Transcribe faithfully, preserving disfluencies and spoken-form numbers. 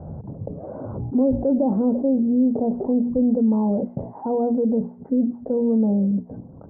Most of the houses used have since been demolished, however the street still remains.